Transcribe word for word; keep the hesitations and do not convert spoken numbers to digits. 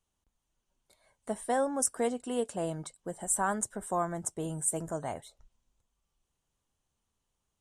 The film was critically acclaimed, with Hassan's performance being singled out.